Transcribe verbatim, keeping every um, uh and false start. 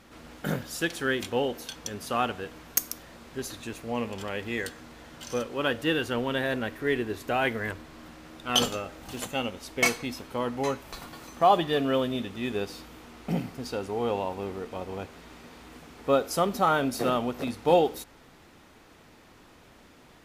six or eight bolts inside of it. This is just one of them right here. But what I did is I went ahead and I created this diagram out of a just kind of a spare piece of cardboard. Probably didn't really need to do this. This has oil all over it, by the way. But sometimes um, with these bolts,